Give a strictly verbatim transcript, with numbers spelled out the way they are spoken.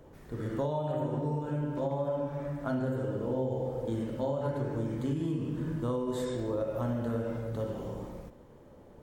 To be born of a woman born under the law in order to redeem those who were under the law.